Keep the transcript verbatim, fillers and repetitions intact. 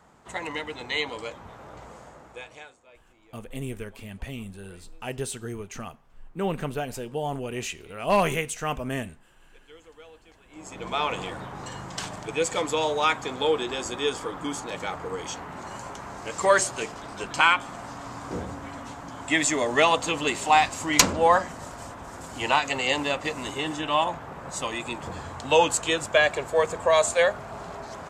I'm trying to remember the name of it. That has like the, uh, of any of their campaigns is, I disagree with Trump. No one comes back and says, well, on what issue? They're like, oh, he hates Trump, I'm in. There's a relatively easy to mount it here. But this comes all locked and loaded as it is for a gooseneck operation. And of course, the, the top gives you a relatively flat, free floor. You're not going to end up hitting the hinge at all. So you can load skids back and forth across there.